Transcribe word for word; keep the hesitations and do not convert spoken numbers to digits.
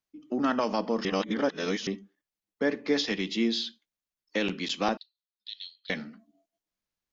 Una nova porció li resideix perquè s'erigís el bisbat de Neuquén.